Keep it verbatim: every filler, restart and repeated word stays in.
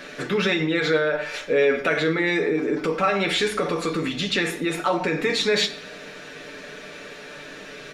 W dużej mierze, także my totalnie wszystko to, co tu widzicie, jest, jest autentyczne.